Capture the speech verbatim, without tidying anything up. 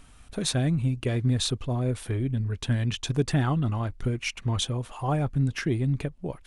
So saying, he gave me a supply of food and returned to the town, and I perched myself high up in the tree and kept watch.